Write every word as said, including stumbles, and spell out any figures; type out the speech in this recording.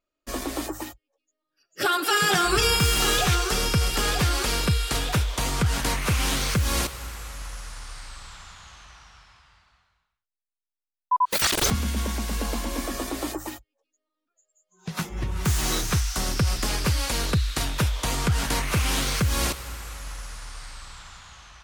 Come follow me.